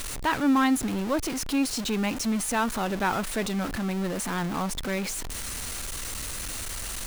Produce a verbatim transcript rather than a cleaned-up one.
That reminds me, what excuse did you make to Miss Southard about Elfrida not coming with us, Anne? Asked Grace.